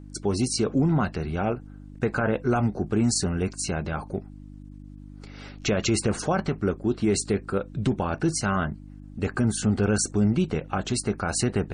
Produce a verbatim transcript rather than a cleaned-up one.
expoziție un material pe care l-am cuprins în lecția de acum. Ceea ce este foarte plăcut este că, după atâția ani de când sunt răspândite aceste casete pe